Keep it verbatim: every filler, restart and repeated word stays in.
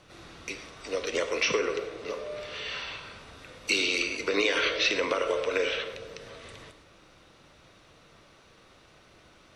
y no tenía consuelo, ¿no? Y venía, sin embargo, a poner